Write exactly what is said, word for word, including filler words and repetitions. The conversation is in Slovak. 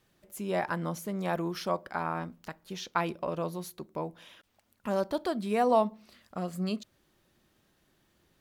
a nosenia rúšok a taktiež aj o rozostupov. Toto dielo zničilo